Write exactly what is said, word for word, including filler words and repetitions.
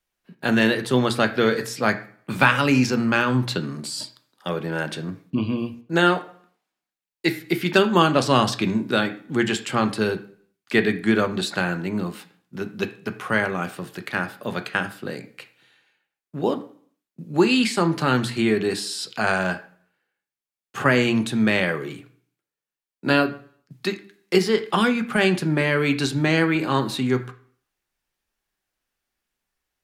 And then it's almost like there, it's like valleys and mountains, I would imagine. Mm-hmm. Now, if if you don't mind us asking, like we're just trying to get a good understanding of the, the, the prayer life of the of a Catholic. What we sometimes hear this uh, praying to Mary. Now, do, is it? Are you praying to Mary? Does Mary answer your